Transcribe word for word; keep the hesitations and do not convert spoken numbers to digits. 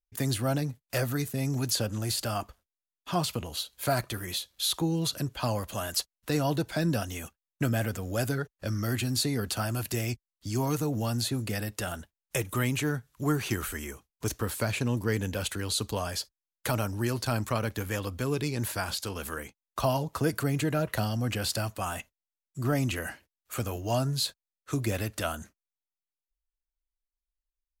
things running, everything would suddenly stop. Hospitals, factories, schools, and power plants, they all depend on you. No matter the weather, emergency, or time of day, you're the ones who get it done. At Grainger, we're here for you with professional-grade industrial supplies. Count on real-time product availability and fast delivery. Call, click Grainger dot com, or just stop by. Grainger, for the ones who get it done.